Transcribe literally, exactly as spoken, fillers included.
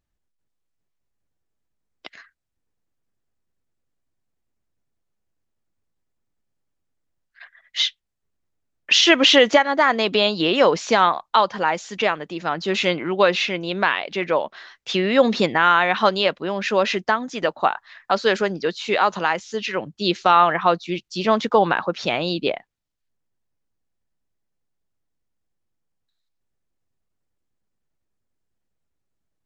是是不是加拿大那边也有像奥特莱斯这样的地方？就是如果是你买这种体育用品呐、然后你也不用说是当季的款，然后所以说你就去奥特莱斯这种地方，然后集集中去购买会便宜一点。